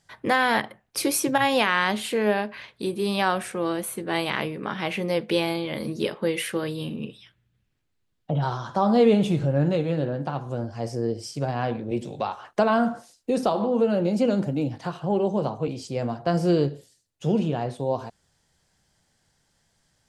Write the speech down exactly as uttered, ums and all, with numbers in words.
那去西班牙是一定要说西班牙语吗？还是那边人也会说英语呀？哎呀，到那边去，可能那边的人大部分还是西班牙语为主吧。当然，有少部分的年轻人肯定他或多或少会一些嘛，但是主体来说还。